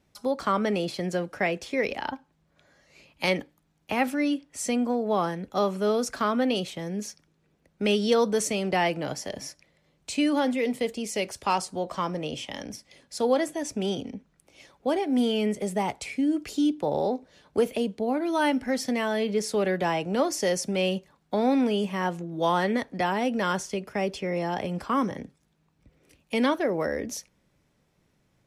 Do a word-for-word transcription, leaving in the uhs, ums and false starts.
combinations of criteria, and every single one of those combinations may yield the same diagnosis. two hundred fifty-six possible combinations. So what does this mean? What it means is that two people with a borderline personality disorder diagnosis may only have one diagnostic criteria in common. In other words,